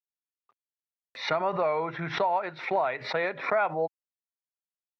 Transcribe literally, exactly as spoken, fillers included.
Some of those who saw its flight say it traveled